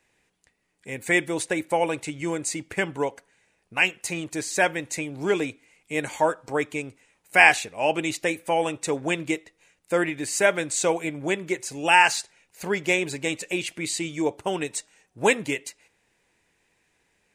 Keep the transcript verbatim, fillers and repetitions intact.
And Fayetteville State falling to U N C Pembroke nineteen to seventeen, really in heartbreaking fashion. Albany State falling to Wingate thirty to seven. So in Wingate's last three games against H B C U opponents, Wingate